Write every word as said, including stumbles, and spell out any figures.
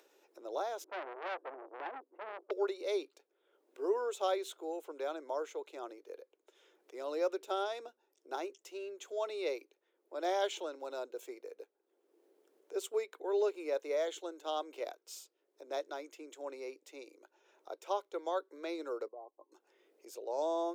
And the last time it happened was nineteen forty-eight. Brewers High School from down in Marshall County did it. The only other time, nineteen twenty-eight, when Ashland went undefeated. This week, we're looking at the Ashland Tomcats and that nineteen twenty-eight team. I talked to Mark Maynard about them. He's a long